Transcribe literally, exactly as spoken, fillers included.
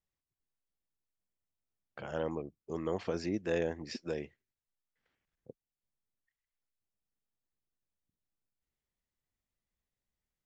Caramba, eu não fazia ideia disso daí.